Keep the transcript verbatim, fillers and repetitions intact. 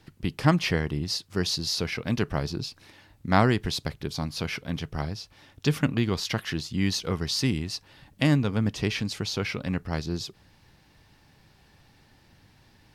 become charities versus social enterprises, Maori perspectives on social enterprise, different legal structures used overseas, and the limitations for social enterprises.